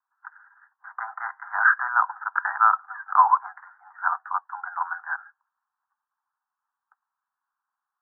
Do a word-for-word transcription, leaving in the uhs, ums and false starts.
Ich denke, Hersteller und Vertreiber müssen auch endlich in die Verantwortung genommen werden.